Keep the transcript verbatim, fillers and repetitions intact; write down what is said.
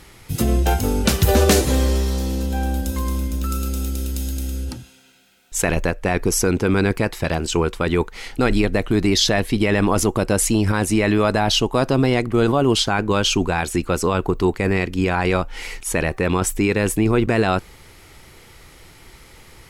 Szeretettel köszöntöm Önöket, Ferenc Zsolt vagyok. Nagy érdeklődéssel figyelem azokat a színházi előadásokat, amelyekből valósággal sugárzik az alkotók energiája. Szeretem azt érezni, hogy belead